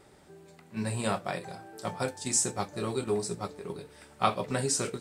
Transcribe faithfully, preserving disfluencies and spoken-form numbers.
नहीं आ पाएगा। आप हर चीज़ से भागते रहोगे, लोगों से भागते रहोगे, आप अपना ही सर्कल